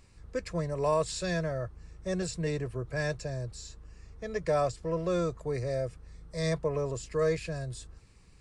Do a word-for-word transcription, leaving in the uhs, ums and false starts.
between a lost sinner and his need of repentance. In the Gospel of Luke, we have ample illustrations